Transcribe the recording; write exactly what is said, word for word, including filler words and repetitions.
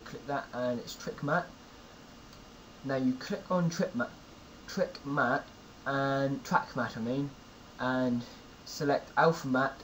Click that and it's Trick Matte. Now you click on Trick Matte, Trick Matte and Track Matte I mean, and select Alpha Matte